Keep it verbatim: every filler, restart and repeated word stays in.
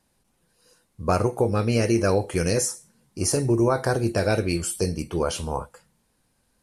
Barruko mamiari dagokionez, izenburuak argi eta garbi uzten ditu asmoak.